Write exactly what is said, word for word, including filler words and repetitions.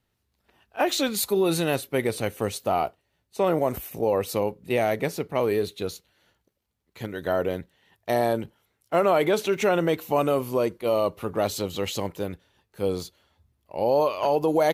Actually, the school isn't as big as I first thought. It's only one floor, so yeah, I guess it probably is just kindergarten. And I don't know, I guess they're trying to make fun of, like, uh, progressives or something, because all all the wacky